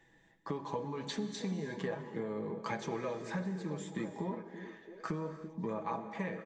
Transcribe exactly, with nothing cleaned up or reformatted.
그 건물 층층이 이렇게 어, 같이 올라가서 사진 찍을 수도 있고 그 뭐 앞에